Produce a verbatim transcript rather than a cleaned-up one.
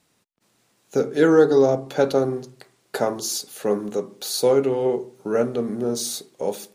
The irregular pattern comes from the pseudo-randomness of